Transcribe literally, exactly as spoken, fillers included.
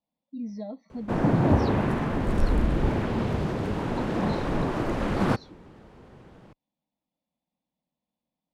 Ils offrent des formations professionnelles. Attention, attention.